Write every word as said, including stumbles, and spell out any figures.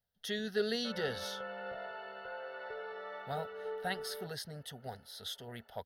to the leaders. Well, thanks for listening to Once a Story podcast.